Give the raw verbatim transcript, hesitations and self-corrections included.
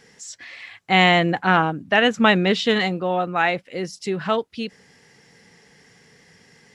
And um, that is my mission and goal in life, is to help people